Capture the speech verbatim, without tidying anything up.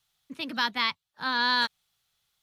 Think about that. Uh